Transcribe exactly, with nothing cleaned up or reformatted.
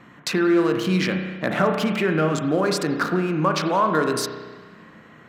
bacterial adhesion and help keep your nose moist and clean much longer than